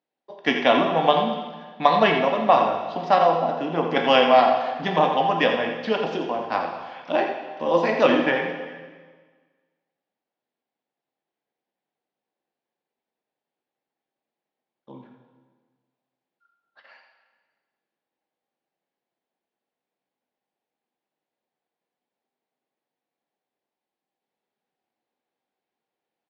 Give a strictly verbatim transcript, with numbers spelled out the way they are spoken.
Kể cả lúc nó mắng mắng mình nó vẫn bảo là "Không sao đâu, mọi thứ đều tuyệt vời mà, nhưng mà có một điểm này chưa thật sự hoàn hảo." Đấy, nó sẽ kiểu như thế. Ừm.